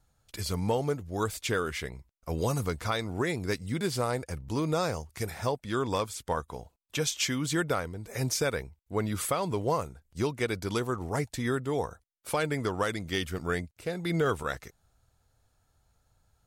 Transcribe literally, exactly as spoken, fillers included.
is a moment worth cherishing. A one-of-a-kind ring that you design at Blue Nile can help your love sparkle. Just choose your diamond and setting. When you found the one, you'll get it delivered right to your door. Finding the right engagement ring can be nerve-wracking.